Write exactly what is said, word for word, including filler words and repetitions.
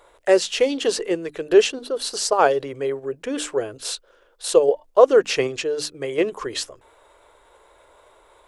As changes in the conditions of society may reduce rents, so other changes may increase them.